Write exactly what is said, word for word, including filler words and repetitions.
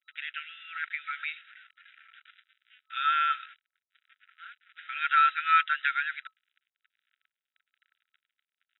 Begini dulu review kami. Um, kalau ada salah dan jaganya kita